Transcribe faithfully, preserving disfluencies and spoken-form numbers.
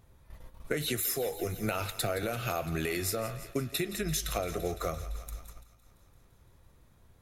Welche Vor- und Nachteile haben Laser- und Tintenstrahldrucker?